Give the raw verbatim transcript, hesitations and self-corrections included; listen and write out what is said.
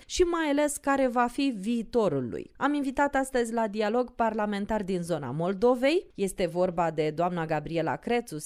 și mai ales care va fi viitorul lui. Am invitat astăzi la dialog parlamentari din zona Moldovei. Este vorba de doamna Gabriela Crețu,